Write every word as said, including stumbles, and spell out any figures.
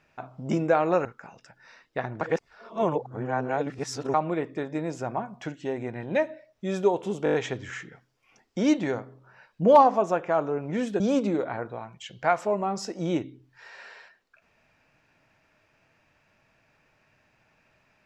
dindarlar kaldı. Yani onu liberal ülkesi kabul ettirdiğiniz zaman Türkiye geneline yüzde otuz beşe düşüyor. İyi diyor. Muhafazakarların yüzde iyi diyor Erdoğan için. Performansı iyi.